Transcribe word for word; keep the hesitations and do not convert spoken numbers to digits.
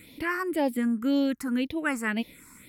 हेंथा हान्जाजों गोथाङै थगायजानाय